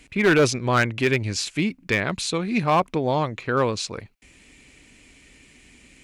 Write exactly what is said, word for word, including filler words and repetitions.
Peter doesn't mind getting his feet damp, so he hopped along carelessly.